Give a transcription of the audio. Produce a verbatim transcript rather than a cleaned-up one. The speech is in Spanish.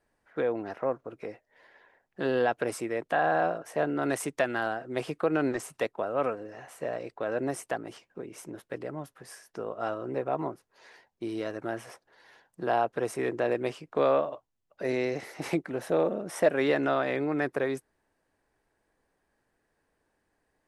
fue un error porque la presidenta, o sea, no necesita nada. México no necesita Ecuador, o sea, Ecuador necesita México y si nos peleamos, pues do- ¿a dónde vamos? Y además la presidenta de México eh, incluso se ríe, ¿no? En una entrevista